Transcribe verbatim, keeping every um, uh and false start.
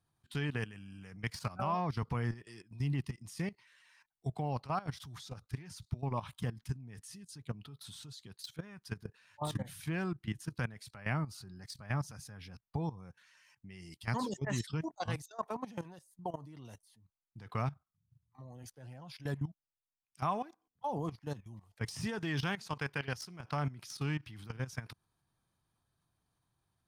le, le, le mix sonore, je ne vais pas ni les techniciens. Au contraire, je trouve ça triste pour leur qualité de métier. Tu sais, comme toi, tu sais ce que tu fais, tu, sais, ouais. tu le files, puis tu as une expérience. L'expérience, ça ne s'achète pas. Mais quand non, tu mais vois des trucs... Loue, par exemple, moi, j'ai un assez bon deal là-dessus. De quoi? Mon expérience, je la loue. Ah ouais? Ah oh, ouais, je la loue. Fait que s'il y a des gens qui sont intéressés, mettons, à mixer, puis ils voudraient s'introduire